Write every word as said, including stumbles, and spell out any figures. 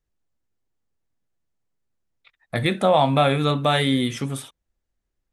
اكيد طبعا بقى يفضل بقى يشوف